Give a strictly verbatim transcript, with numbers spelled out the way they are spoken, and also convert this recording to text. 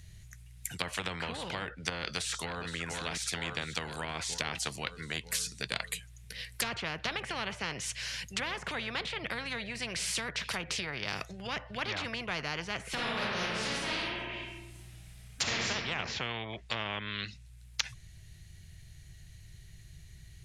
But for the cool. most part, the, the score the means score less to me than the raw stats of what makes the deck. Gotcha. That makes a lot of sense. Drazcor, you mentioned earlier using search criteria. What what did yeah. you mean by that? Is that some way of... Yeah, so... Um,